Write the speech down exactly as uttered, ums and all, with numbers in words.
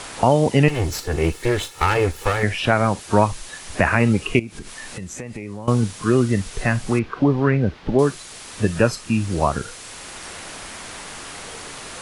All in an instant, a fierce eye of fire shot out broth behind the cape and sent a long, brilliant pathway quivering athwart the dusky water.